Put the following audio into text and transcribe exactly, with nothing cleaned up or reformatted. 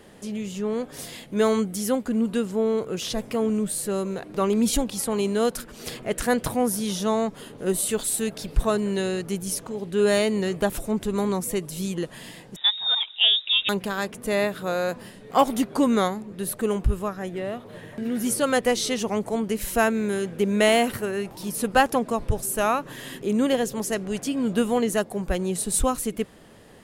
Illusions, mais en disant que nous devons, chacun où nous sommes, dans les missions qui sont les nôtres, être intransigeants sur ceux qui prônent des discours de haine, d'affrontement dans cette ville. Un caractère euh, hors du commun de ce que l'on peut voir ailleurs. Nous y sommes attachés, je rencontre des femmes, des mères euh, qui se battent encore pour ça, et nous les responsables politiques, nous devons les accompagner. Ce soir, c'était